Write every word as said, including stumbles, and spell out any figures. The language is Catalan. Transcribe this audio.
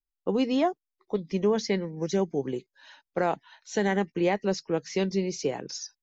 Avui dia continua sent un museu públic, però se n'han ampliat les col·leccions inicials.